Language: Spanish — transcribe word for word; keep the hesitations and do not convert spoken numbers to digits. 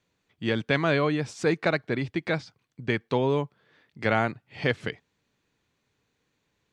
Y el tema de hoy es seis características de todo gran jefe.